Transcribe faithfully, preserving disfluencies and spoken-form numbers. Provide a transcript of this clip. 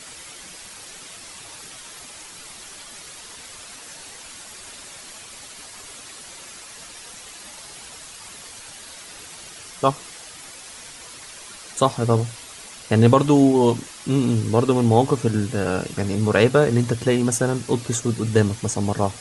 صح. صح طبعا. يعني برضو م- م، برضو من المواقف ال- يعني المرعبة ان انت تلاقي مثلا قط اسود قدامك مثلا مرة واحدة.